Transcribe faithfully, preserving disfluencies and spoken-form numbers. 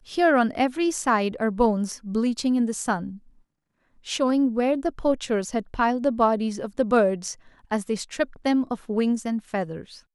Here on every side are bones bleaching in the sun, showing where the poachers had piled the bodies of the birds as they stripped them of wings and feathers.